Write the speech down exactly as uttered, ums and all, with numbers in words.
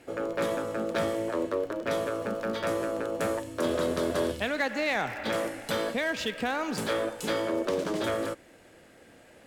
And look out there. Here she comes.